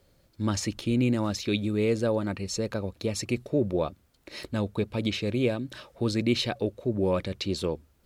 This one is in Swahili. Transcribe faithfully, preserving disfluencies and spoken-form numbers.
Masikini na wasiojiweza wanateseka kwa kiasi kikubwa, na ukwepaji sheria huzidisha ukubwa wa tatizo.